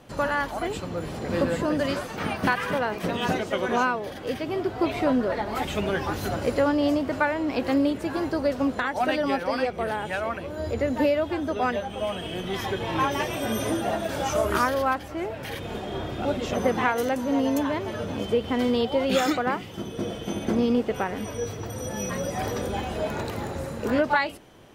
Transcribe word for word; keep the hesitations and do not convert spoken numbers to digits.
করা আছে, খুব সুন্দর কাজ করা আছে। ওয়াও, এটা কিন্তু খুব সুন্দর, এটাও নিয়ে নিতে পারেন। এটার নিচে কিন্তু এরকম টার্সেলের মতো ইয়ে করা আছে, এটার ঘেরও কিন্তু অনেক। আরও আছে, যাতে ভালো লাগবে নিয়ে নেবেন। যেখানে নেটের ইয়া করা নিয়ে নিতে পারেন। এগুলোর প্রাইস